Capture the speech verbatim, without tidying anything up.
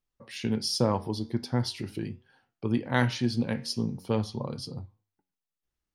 eruption itself was a catastrophe, but the ash is an excellent fertilizer.